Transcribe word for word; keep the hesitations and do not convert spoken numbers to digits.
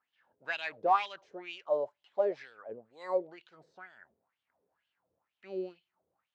that idolatry of pleasure and worldly concern be